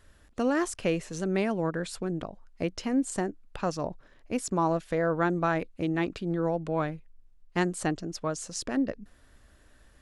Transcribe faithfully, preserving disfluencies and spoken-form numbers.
The last case is a mail-order swindle, a ten-cent puzzle, a small affair run by a nineteen-year-old boy, and sentence was suspended.